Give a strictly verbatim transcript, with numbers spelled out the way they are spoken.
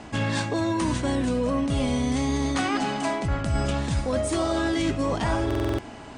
我无法入眠，我坐立不安。